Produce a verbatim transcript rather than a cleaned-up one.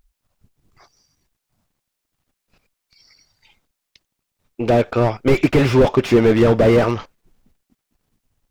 D'accord. Mais quel joueur que tu aimais bien au Bayern?